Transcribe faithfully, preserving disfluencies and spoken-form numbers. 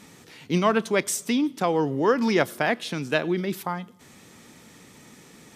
in order to extinct our worldly affections that we may find.